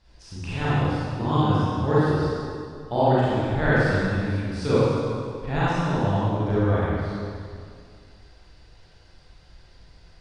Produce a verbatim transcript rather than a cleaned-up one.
Some cows, llamas, and horses, all rich in comparison and using silks, passing along with their riders.